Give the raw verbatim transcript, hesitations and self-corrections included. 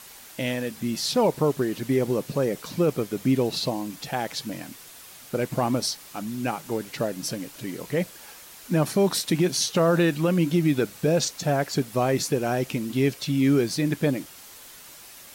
and it'd be so appropriate to be able to play a clip of the Beatles song Taxman. But I promise I'm not going to try and sing it to you, okay? Now, folks, to get started, let me give you the best tax advice that I can give to you as independent